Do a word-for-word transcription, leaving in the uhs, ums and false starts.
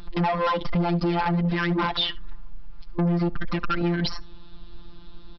and I liked the idea of it very much. Music for years.